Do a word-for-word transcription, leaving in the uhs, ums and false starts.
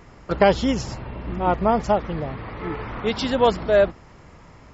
آتشیز حتما سخیلا. یه چیزی باز